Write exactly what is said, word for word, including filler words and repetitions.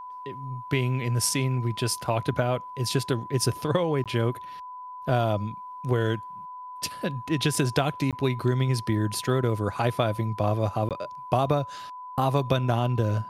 it being in the scene we just talked about. It's just a it's a throwaway joke um, where it just says Doc Deeply grooming his beard, strode over, high-fiving Baba Hava, Baba Havabananda